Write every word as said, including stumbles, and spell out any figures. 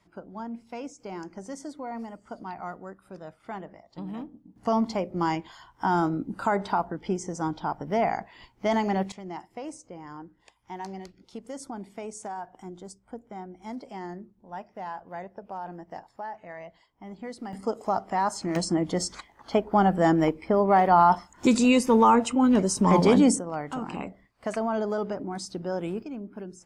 Put one face down, because this is where I'm going to put my artwork for the front of it. I'm mm-hmm. going to foam tape my um, card topper pieces on top of there. Then I'm going to turn that face down, and I'm going to keep this one face up and just put them end to end like that, right at the bottom at that flat area. And here's my flip-flop fasteners, and I just take one of them. They peel right off. Did you use the large one or the small one? I did one? use the large okay. one. Okay. Because I wanted a little bit more stability. You can even put them